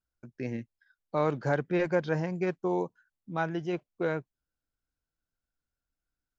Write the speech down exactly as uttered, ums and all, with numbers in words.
सकते हैं। और घर पे अगर रहेंगे तो मान लीजिए